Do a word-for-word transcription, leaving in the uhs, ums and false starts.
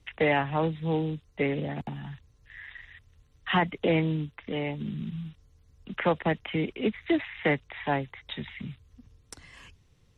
their household, their hard-earned um, property. It's just sad sight to see.